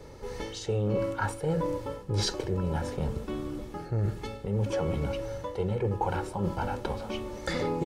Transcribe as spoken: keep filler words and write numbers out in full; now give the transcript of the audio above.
sin hacer discriminación, mm. ni mucho menos, tener un corazón para todos.